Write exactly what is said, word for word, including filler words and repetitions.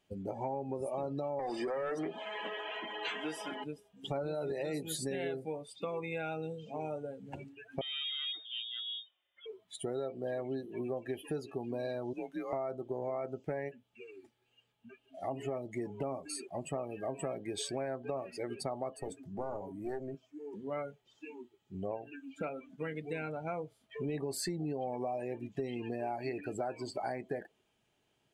In the home of the unknown, you heard me? This is this Planet of the Apes, nigga. For Stony Island, all that, man. Straight up, man. We we gonna get physical, man. We gonna get hard to go hard in the paint. I'm trying to get dunks. I'm trying to I'm trying to get slam dunks every time I touch the ball. You hear me? Right. No. Try to bring it down the house. You ain't gonna see me on a lot of everything, man, out here, cause I just I ain't that.